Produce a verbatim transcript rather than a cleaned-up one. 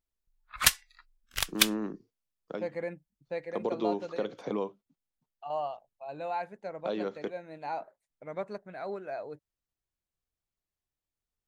امم ايوه. فاكر انت فاكر انت برضه اللقطه فكرة ديت؟ كانت حلوه أوي. اه فاللي هو عارف انت ربط لك ايوه فاكر. تقريبا من أو... ربط لك من اول